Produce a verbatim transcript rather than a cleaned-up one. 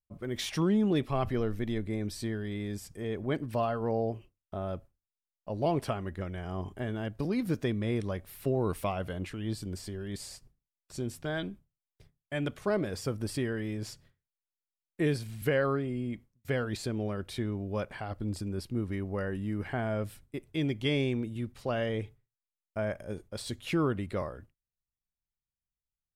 an extremely popular video game series. It went viral uh, a long time ago now, and I believe that they made like four or five entries in the series since then. And the premise of the series is very, very similar to what happens in this movie, where you have, in the game, you play a, a security guard.